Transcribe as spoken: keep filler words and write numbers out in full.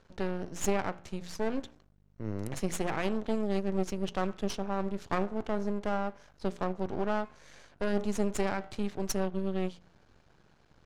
sehr aktiv sind, mhm. sich sehr einbringen, regelmäßige Stammtische haben. Die Frankfurter sind da, also Frankfurt oder, äh, die sind sehr aktiv und sehr rührig.